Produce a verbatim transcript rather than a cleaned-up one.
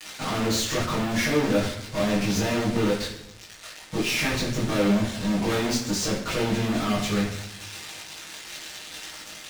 I was struck on the shoulder by a Giselle bullet, which shattered the bone and grazed the subclavian artery.